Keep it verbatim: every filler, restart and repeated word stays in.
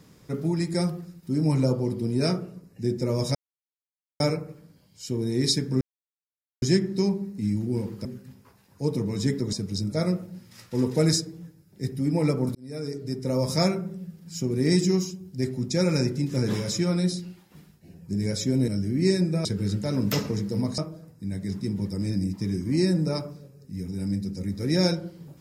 República tuvimos la oportunidad de trabajar sobre ese proyecto y hubo otro proyecto que se presentaron, por los cuales tuvimos la oportunidad de, de trabajar sobre ellos, de escuchar a las distintas delegaciones, delegaciones de vivienda, se presentaron dos proyectos más, en aquel tiempo también el Ministerio de Vivienda y Ordenamiento Territorial,